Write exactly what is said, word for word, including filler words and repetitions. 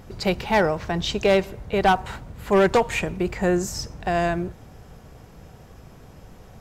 take care of, and she gave it up for adoption because um,